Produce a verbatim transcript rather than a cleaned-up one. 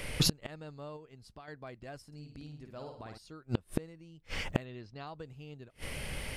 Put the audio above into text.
An M M O inspired by Destiny being developed by Certain Affinity, and it has now been handed